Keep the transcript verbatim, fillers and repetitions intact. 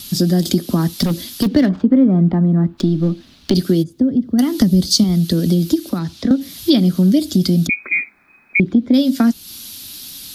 ad altri quattro, che però si presenta meno attivo. Per questo il quaranta per cento del T quattro viene convertito in T tre, infatti